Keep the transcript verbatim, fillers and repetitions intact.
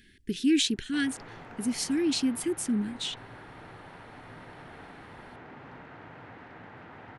but here she paused, as if sorry she had said so much.